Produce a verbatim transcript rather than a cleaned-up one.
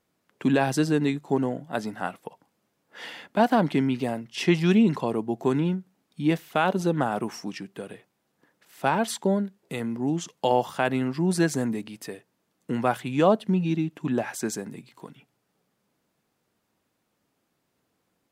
تو لحظه زندگی کن و از این حرفا. بعد هم که میگن چجوری این کارو بکنیم، یه فرض معروف وجود داره. فرض کن امروز آخرین روز زندگیته. اون وقت یاد میگیری تو لحظه زندگی کنی.